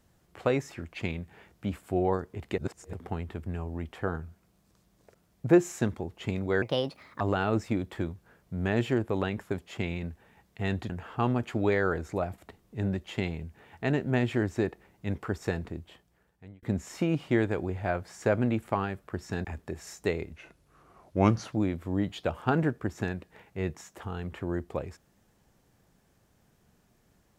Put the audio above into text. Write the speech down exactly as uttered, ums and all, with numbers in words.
place your chain before it gets to the point of no return. This simple chain wear gauge allows you to measure the length of chain and how much wear is left in the chain, and it measures it in percentage. And you can see here that we have seventy-five percent at this stage. Once we've reached one hundred percent, it's time to replace.